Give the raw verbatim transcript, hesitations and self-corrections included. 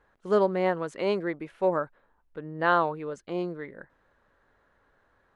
The little man was angry before, but now he was angrier.